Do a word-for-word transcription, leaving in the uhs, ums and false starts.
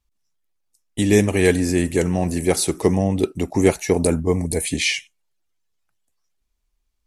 Il aime réaliser également diverses commandes de couvertures d'albums ou d'affiches.